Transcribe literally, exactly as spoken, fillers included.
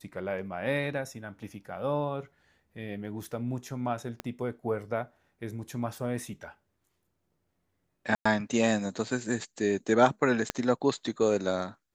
música, la de madera, sin amplificador. Eh, me gusta mucho más el tipo de cuerda, es mucho más suavecita. Ah, entiendo. Entonces, este, te vas por el estilo acústico de la,